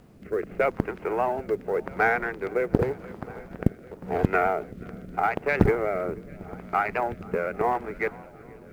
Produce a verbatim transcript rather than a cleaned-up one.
for its substance alone, but for its manner and delivery. And uh, I tell you, uh, I don't uh, normally get